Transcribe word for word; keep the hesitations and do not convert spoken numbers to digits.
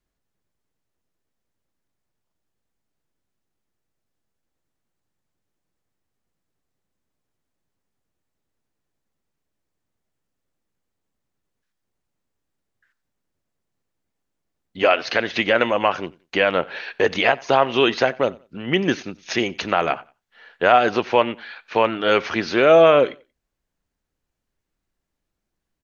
Ja, das kann ich dir gerne mal machen. Gerne. Äh, die Ärzte haben so, ich sag mal, mindestens zehn Knaller. Ja, also von, von äh, Friseur